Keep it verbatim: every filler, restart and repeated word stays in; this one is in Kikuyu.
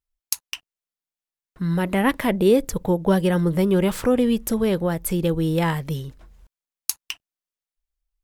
Madaraka Day tũkũngũagĩra mũthenya ũrĩa bũrũri witũ wegwatĩire wĩyathi.